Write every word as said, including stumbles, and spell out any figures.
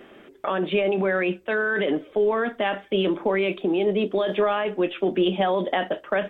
on January third and fourth. That's the Emporia Community Blood Drive, which will be held at the Press